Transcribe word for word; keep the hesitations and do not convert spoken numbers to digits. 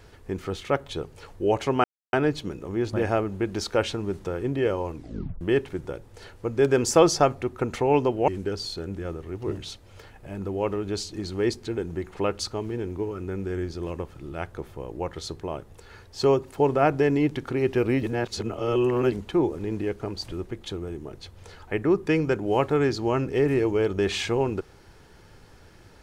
infrastructure. Water management, obviously right. they have a big discussion with uh, India on debate with that. But they themselves have to control the water, Indus and the other rivers. Yeah. And the water just is wasted and big floods come in and go, and then there is a lot of lack of uh, water supply. So for that they need to create a region and learning too, and India comes to the picture very much. I do think that water is one area where they've shown that